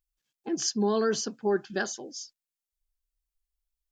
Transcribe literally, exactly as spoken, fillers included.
and smaller support vessels.